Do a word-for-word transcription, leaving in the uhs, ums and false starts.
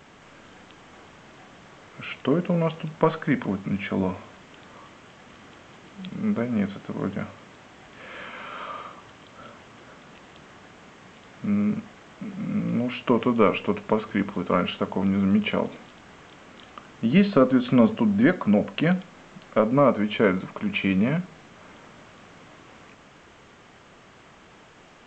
Что это у нас тут поскрипывать начало? Да нет, это вроде... Ну, что-то, да, что-то поскрипывает. Раньше такого не замечал. Есть, соответственно, у нас тут две кнопки. Одна отвечает за включение.